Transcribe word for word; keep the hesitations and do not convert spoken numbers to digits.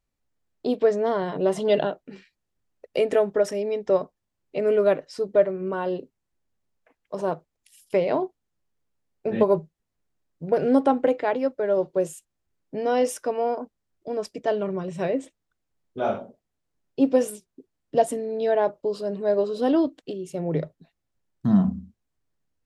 Y pues nada, la señora entró a un procedimiento en un lugar súper mal, o sea, feo, un Sí. poco, bueno, no tan precario, pero pues no es como un hospital normal, ¿sabes? Claro. Y pues la señora puso en juego su salud y se murió. Mm.